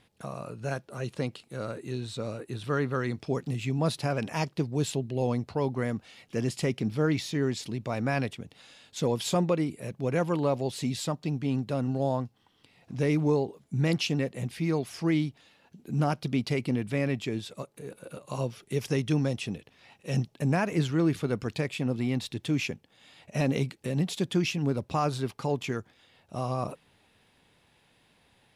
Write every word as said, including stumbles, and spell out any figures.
uh, that I think uh, is uh, is very, very important is you must have an active whistleblowing program that is taken very seriously by management. So if somebody at whatever level sees something being done wrong, they will mention it and feel free not to be taken advantage of if they do mention it. And and that is really for the protection of the institution. And a, an institution with a positive culture uh,